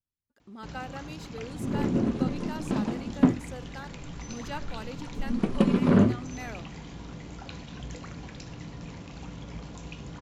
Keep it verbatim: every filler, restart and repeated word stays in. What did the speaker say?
म्हाका रमेश वेळुस्कार कविता सादरीकरण सर्तांत म्हज्या कॉलेजींतल्यान पयलें इनाम मेळ्ळो.